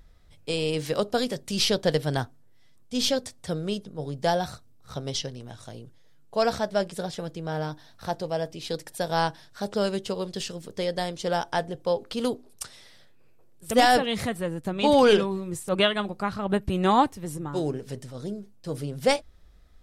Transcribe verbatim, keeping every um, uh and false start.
ועוד פריט, הטישרט הלבנה. טישרט תמיד מורידה לך חמש שנים מהחיים. כל אחת והגזרה שמתאימה לה, אחת טובה לה טישרט קצרה, אחת לא אוהבת שרואים את הידיים שלה עד לפה, כאילו... תמיד צריך את זה, זה תמיד כאילו סוגר גם כל כך הרבה פינות וזמן. בול, ודברים טובים. ו...